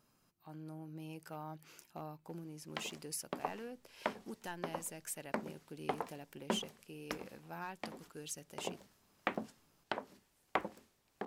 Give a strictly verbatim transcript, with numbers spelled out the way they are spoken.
annó még a, a kommunizmus időszaka előtt. Utána ezek szerep nélküli településekké váltak a körzetesítésben.